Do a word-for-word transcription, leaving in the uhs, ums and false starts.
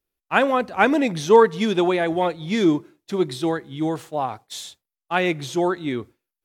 I want, I'm going to exhort you the way I want you to exhort your flocks. I exhort you.